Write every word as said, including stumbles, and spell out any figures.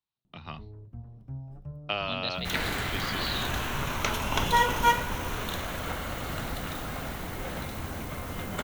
Uh-huh. Uh, this is...